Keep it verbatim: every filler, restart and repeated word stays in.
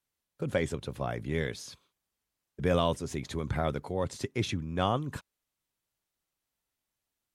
could face up to five years. The bill also seeks to empower the courts to issue non